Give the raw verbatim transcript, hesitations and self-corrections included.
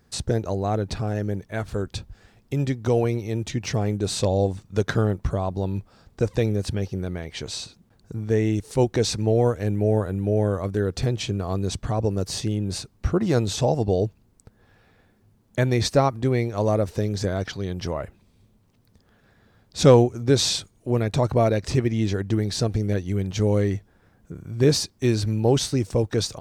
spent a lot of time and effort into going into trying to solve the current problem, the thing that's making them anxious. They focus more and more and more of their attention on this problem that seems pretty unsolvable, and they stop doing a lot of things they actually enjoy. So this, when I talk about activities or doing something that you enjoy, this is mostly focused